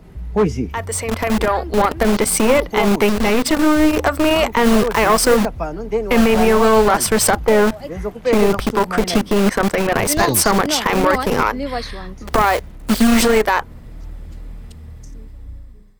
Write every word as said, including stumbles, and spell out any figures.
at the same time don't want them to see it and think negatively of me, and I also, it made me a little less receptive to people critiquing something that I spent so much time working on. But usually that